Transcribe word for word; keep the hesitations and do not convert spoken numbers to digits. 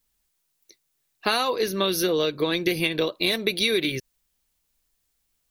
How is Mozilla going to handle ambiguities?